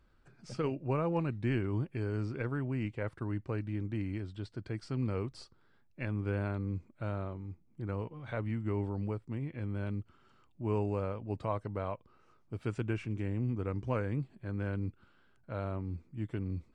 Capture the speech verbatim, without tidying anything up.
So what I want to do is every week after we play D and D is just to take some notes and then, um, you know, have you go over them with me, and then we'll uh, we'll talk about the fifth edition game that I'm playing, and then um, you can